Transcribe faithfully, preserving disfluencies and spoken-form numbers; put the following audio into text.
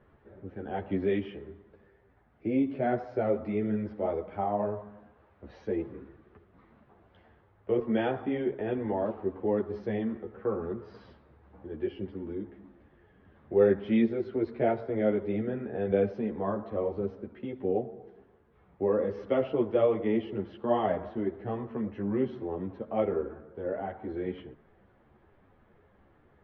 with an accusation. He casts out demons by the power of Satan. Both Matthew and Mark record the same occurrence, in addition to Luke, where Jesus was casting out a demon, and as Saint Mark tells us, the people were a special delegation of scribes who had come from Jerusalem to utter their accusation.